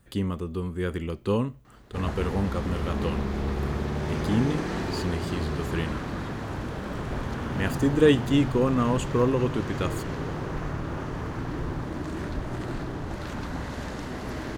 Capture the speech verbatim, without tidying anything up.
κύματα των διαδηλωτών, των απεργών καπνεργατών. Εκείνη συνεχίζει το θρήνο. Με αυτήν την τραγική εικόνα ως πρόλογο του επιτάφου.